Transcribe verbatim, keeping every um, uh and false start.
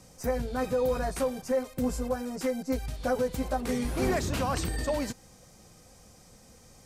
钱来给我来送钱，五十万元现金带回去当礼。一月十九号起，终于。